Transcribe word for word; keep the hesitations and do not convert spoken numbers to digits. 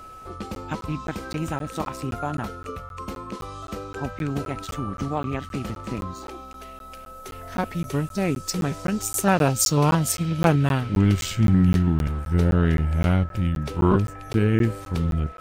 Happy birthday Zal Saucy Banana. Hope you get to do all your favorite things. Happy birthday to my friend Sara Soa Silvana. Wishing you a very happy birthday from the